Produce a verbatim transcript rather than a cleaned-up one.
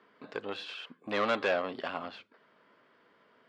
Da du nævner der, jeg har